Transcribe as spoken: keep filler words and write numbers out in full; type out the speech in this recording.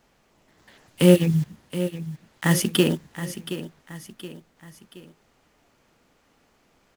Eh, eh, así que, así que, así que, así que.